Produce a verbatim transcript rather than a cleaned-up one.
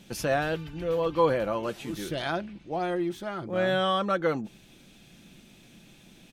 Sad? No, well, go ahead. I'll let you do it. Sad? Why are you sad? Well, man? I'm not going to